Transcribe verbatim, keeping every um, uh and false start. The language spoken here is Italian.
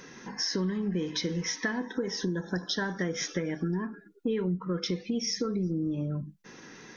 Sono invece le statue sulla facciata esterna e un crocefisso ligneo.